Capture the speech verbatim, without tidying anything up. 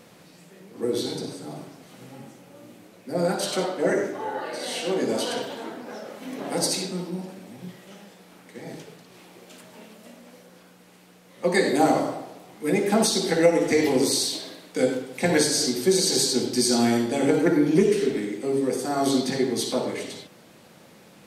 Rosetta Tharpe. No, that's Chuck Berry. Surely that's Chuck Berry. That's T-Bone Walker. Okay. Okay, now, when it comes to periodic tables that chemists and physicists have designed, there have been literally over a thousand tables published.